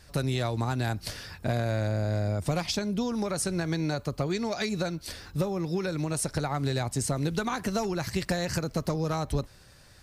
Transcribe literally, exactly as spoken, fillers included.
ومعنا فرح شندول مراسلنا من تطاوين، وايضا ذو الغولة المنسق العام للاعتصام. نبدا معك ذو الحقيقه اخر التطورات و...